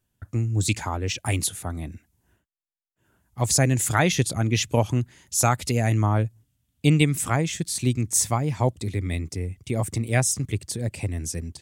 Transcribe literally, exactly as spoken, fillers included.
musikalisch einzufangen. Auf seinen Freischütz angesprochen, sagte er einmal: In dem Freischütz liegen zwei Hauptelemente, die auf den ersten Blick zu erkennen sind.